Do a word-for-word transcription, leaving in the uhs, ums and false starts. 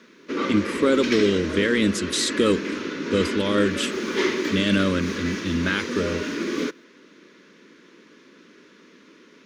incredible variance of scope, both large, nano, and, and, and macro.